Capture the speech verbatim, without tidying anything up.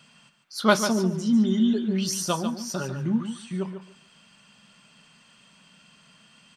soixante-dix mille huit cents Saint-Loup-sur